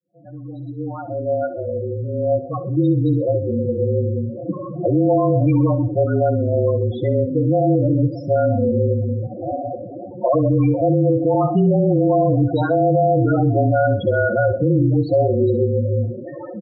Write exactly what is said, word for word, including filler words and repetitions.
وعلى آله وصحبه أجمعين اللهم اغفر لنا ولشيخنا وللسامعين أرجو أن يطهر الله تعالى بعد ما جاء في المصورين